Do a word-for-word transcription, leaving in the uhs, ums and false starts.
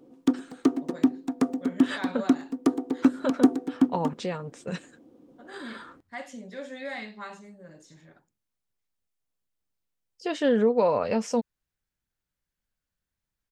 不会，我是反过来。哦，这样子。那你还挺就是愿意花心思的，其实。就是如果要送